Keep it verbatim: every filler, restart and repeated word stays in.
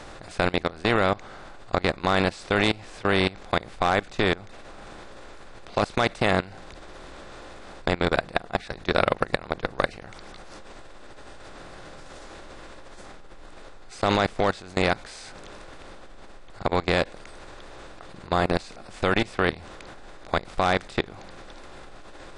instead of equal to zero, I'll get minus thirty-three point five two plus my ten. Let me move that down. Actually, do that over again. I'm going to do it right here. Sum my forces in the x. I will get minus thirty-three point five two